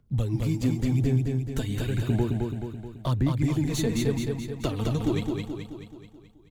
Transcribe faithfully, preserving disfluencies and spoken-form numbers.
ബംഗി ജമ്പിങ്ങിന് തയ്യാറെടുക്കുമ്പോൾ അബിഗെയിലിന്റെ ശരീരം തളർന്നു പോയി.